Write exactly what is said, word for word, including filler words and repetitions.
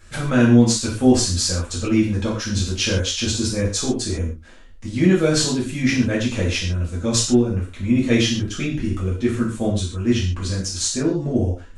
If a man wants to force himself to believe in the doctrines of the Church just as they are taught to him, the universal diffusion of education and of the gospel and of communication between people of different forms of religion presents a still more